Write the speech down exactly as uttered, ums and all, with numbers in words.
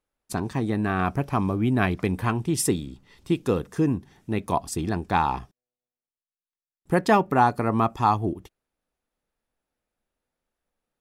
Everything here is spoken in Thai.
สังคายนาพระธรรมวินัยเป็นครั้งที่สี่ที่เกิดขึ้นในเกาะศรีลังกาพระเจ้าปรากรมพาหุ